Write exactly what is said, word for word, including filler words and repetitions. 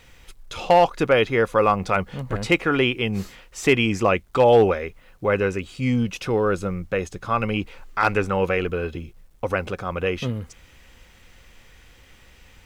talked about here for a long time, okay. particularly in cities like Galway, where there's a huge tourism-based economy and there's no availability of rental accommodation. Mm.